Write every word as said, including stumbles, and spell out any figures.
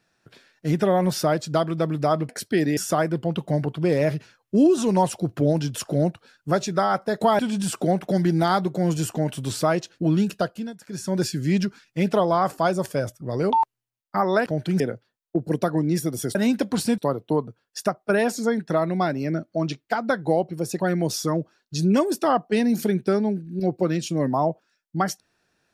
Entra lá no site w w w ponto experienciainsider ponto com ponto b r, usa o nosso cupom de desconto, vai te dar até quarenta por cento de desconto combinado com os descontos do site. O link tá aqui na descrição desse vídeo. Entra lá, faz a festa. Valeu? Alex Inteira, o protagonista dessa história, quarenta por cento da história toda, está prestes a entrar numa arena onde cada golpe vai ser com a emoção de não estar apenas enfrentando um oponente normal, mas